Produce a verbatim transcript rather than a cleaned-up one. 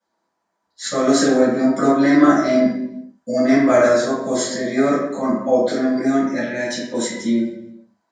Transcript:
Solo se vuelve un problema en un embarazo posterior con otro embrión Rh positivo.